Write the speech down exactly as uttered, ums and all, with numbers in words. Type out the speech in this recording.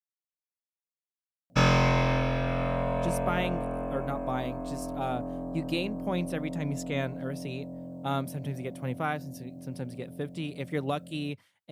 Just buying, or not buying, just uh, you gain points every time you scan a receipt. Um, sometimes you get twenty-five, sometimes you get fifty. If you're lucky